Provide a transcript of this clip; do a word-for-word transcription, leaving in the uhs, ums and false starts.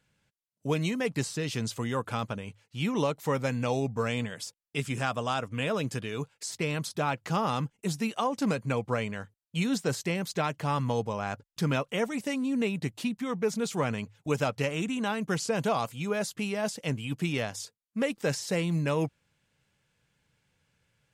When you make decisions for your company, you look for the no-brainers. If you have a lot of mailing to do, Stamps dot com is the ultimate no-brainer. Use the Stamps dot com mobile app to mail everything you need to keep your business running with up to eighty-nine percent off U S P S and U P S. Make the same no